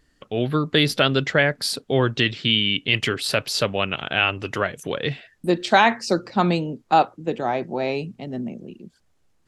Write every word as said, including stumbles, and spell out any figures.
over based on the tracks, or did he intercept someone on the driveway? The tracks are coming up the driveway and then they leave.